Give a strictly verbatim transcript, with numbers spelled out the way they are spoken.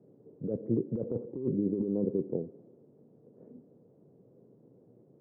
d'apporter des éléments de réponse.